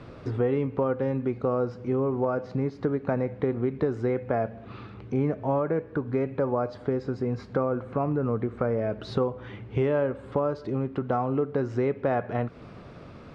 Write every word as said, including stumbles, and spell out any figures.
It's very important because your watch needs to be connected with the Zepp app in order to get the watch faces installed from the Notify app. So here first you need to download the Zepp app, and